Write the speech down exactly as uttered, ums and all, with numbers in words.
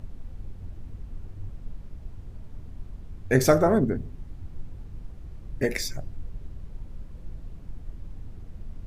Exactamente. Exacto.